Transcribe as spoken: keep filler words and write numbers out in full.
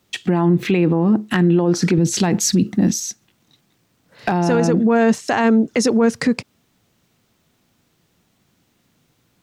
brown flavour, and it'll also give a slight sweetness. Um, so is it worth um, is it worth cooking?